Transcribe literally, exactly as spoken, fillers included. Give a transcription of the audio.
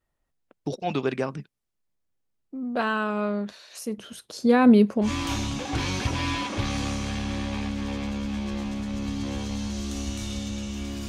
Pourquoi on devrait le garder? Bah, c'est tout ce qu'il y a, mais pour...